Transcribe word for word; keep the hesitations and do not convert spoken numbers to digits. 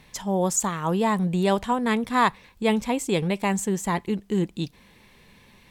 โชว์สาวอย่างเดียวเท่านั้นค่ะยังใช้เสียงในการสื่อสารอื่นๆอีก